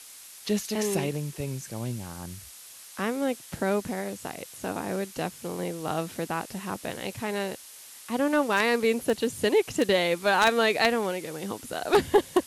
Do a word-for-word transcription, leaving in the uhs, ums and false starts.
Just and exciting things going on. I'm like pro Parasite, so I would definitely love for that to happen. I kind of, I don't know why I'm being such a cynic today, but I'm like, I don't want to get my hopes up.